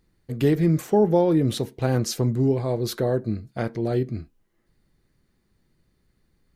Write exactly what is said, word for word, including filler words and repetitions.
and gave him four volumes of plants from Boerhaave's garden at Leiden.